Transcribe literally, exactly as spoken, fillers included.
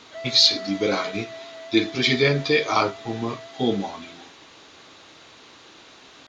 Mix di brani del precedente album omonimo.